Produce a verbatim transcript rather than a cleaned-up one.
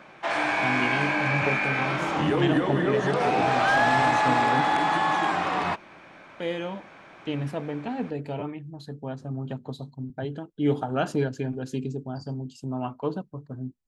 También es un poco más menos compleja que la pero tiene esas ventajas de que ahora mismo se puede hacer muchas cosas con Python y ojalá siga siendo así, que se pueden hacer muchísimas más cosas, pues, pues